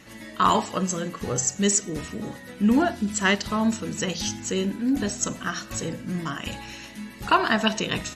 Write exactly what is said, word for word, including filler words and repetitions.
auf unseren Kurs Miss U F O. Nur im Zeitraum vom sechzehnten bis zum achtzehnten Mai. Komm einfach direkt